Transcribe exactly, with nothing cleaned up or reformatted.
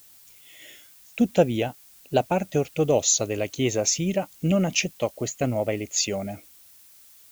Tuttavia, la parte ortodossa della Chiesa sira non accettò questa nuova elezione.